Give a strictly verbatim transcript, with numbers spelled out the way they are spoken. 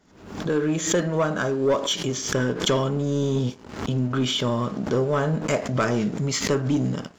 The recent one I watched is uh, Johnny English, or the one act by Mister Bean.